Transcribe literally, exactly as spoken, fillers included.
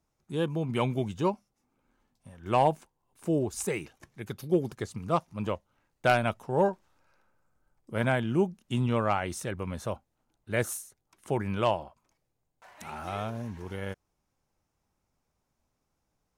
예, 뭐 명곡이죠. Love for Sale 이렇게 두 곡 듣겠습니다. 먼저 다이애나 크롤 When I Look in Your Eyes 앨범에서 Let's Fall in Love. 아, 노래